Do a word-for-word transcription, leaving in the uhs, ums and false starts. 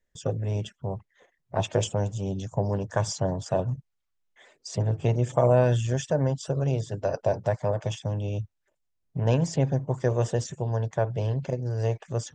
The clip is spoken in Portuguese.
sobre, tipo, as questões de, de comunicação, sabe? Sendo que ele fala justamente sobre isso, da, da, daquela questão de nem sempre porque você se comunica bem quer dizer que você